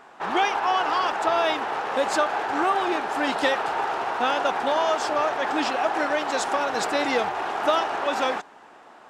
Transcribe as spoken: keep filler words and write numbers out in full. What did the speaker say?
Right on half-time, it's a brilliant free kick, and applause from Alex McLeish and every Rangers fan in the stadium. That was out.